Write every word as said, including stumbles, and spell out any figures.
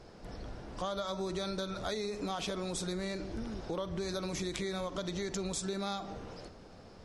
قال أبو جندل أي معشر المسلمين أرد إلى المشركين وقد جئت مسلما